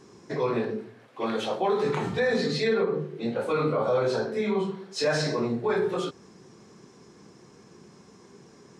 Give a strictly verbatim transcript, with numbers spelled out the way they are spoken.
Con, el, con los aportes que ustedes hicieron mientras fueron trabajadores activos, se hace con impuestos.